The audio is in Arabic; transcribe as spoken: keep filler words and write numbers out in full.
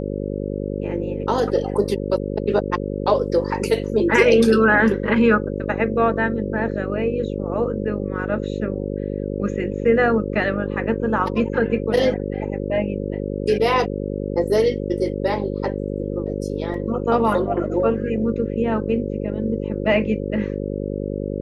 يعني اه ده كنت بتفكري بقى عقد وحاجات من دي اكيد. ايوه ايوه كنت بحب اقعد اعمل بقى غوايش وعقد ومعرفش و... وسلسله والكلام والحاجات العبيطه دي كلها كنت بحبها جدا. دي لعب ما زالت بتتباع لحد دلوقتي يعني اه طبعا، الأطفال كلهم. والاطفال بيموتوا فيها وبنتي كمان بتحبها جدا.